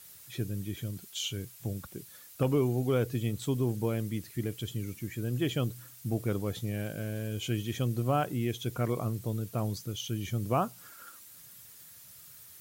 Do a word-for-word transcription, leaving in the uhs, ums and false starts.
siedemdziesiąt trzy punkty. To był w ogóle tydzień cudów, bo Embiid chwilę wcześniej rzucił siedemdziesiąt, Booker właśnie sześćdziesiąt dwa i jeszcze Karl Anthony Towns też sześćdziesiąt dwa.